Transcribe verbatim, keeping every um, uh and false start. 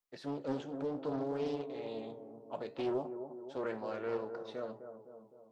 Es un, es un punto muy eh, objetivo sobre el modelo de educación.